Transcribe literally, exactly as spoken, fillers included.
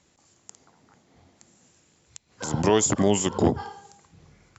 сбрось музыку